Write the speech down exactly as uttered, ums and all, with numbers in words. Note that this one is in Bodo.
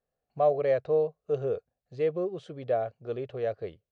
मावग्रायाथ' ओहो जेबो उसुबिदा गोलैथ'याखै।